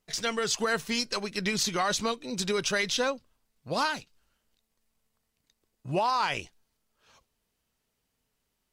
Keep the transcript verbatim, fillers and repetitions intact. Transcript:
X number of square feet that we could do cigar smoking to do a trade show? Why? Why?